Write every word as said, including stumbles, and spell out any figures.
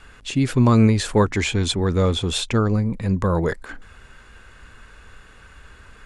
Chief among these fortresses were those of Stirling and Berwick.